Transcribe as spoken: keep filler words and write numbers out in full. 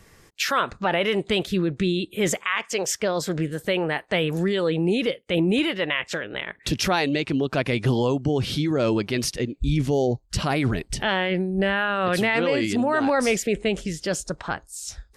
Trump, but I didn't think he would be, his acting skills would be the thing that they really needed. They needed an actor in there. To try and make him look like a global hero against an evil tyrant. I know. It's, now, really I mean, it's more nuts. and more makes me think he's just a putz.